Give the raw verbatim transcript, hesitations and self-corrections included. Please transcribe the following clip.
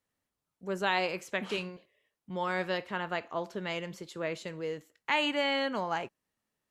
was I expecting more of a kind of like ultimatum situation with Aiden, or like